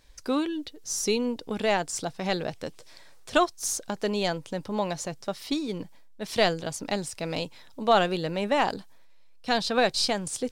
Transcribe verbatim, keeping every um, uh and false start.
skuld, synd och rädsla för helvetet, trots att den egentligen på många sätt var fin med föräldrar som älskar mig och bara ville mig väl. Kanske var jag ett känsligt